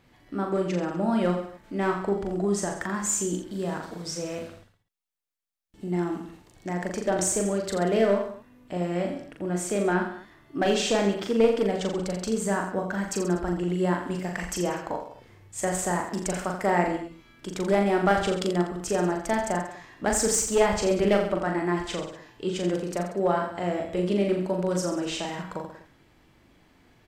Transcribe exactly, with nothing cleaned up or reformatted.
magonjwa ya moyo na kupunguza kasi ya uzee. Na na katika msemo wetu wa leo eh, unasema maisha ni kile kinachokutatiza wakati unapangilia mikakati yako. Sasa jitafakari, kitu gani ambacho kinakutia matata, basi usikiache, endelea kupambana nacho. Hicho ndio kitakuwa eh, pengine ni mkombozi wa maisha yako.